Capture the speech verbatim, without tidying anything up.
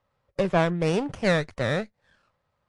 is our main character,